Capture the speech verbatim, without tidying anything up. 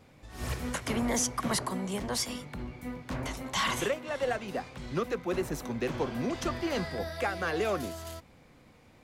Porque viene así como escondiéndose tan tarde. Regla de la vida. No te puedes esconder por mucho tiempo. Camaleones.